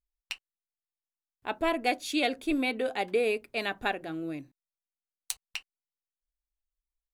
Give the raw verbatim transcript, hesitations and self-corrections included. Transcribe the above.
Apar gachiel kimedo adek en apar gang'wen.